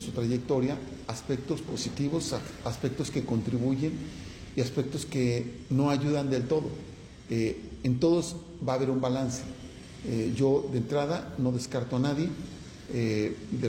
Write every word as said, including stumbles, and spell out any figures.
su trayectoria aspectos positivos, aspectos que contribuyen y aspectos que no ayudan del todo. Eh, en todos va a haber un balance. Eh, yo de entrada no descarto a nadie. Eh, de